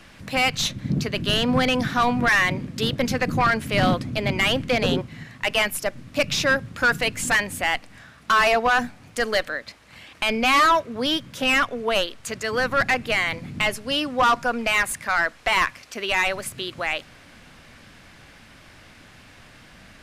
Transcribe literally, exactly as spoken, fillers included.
Pitch to the game-winning home run deep into the cornfield in the ninth inning against a picture-perfect sunset. Iowa delivered. And now we can't wait to deliver again as we welcome NASCAR back to the Iowa Speedway.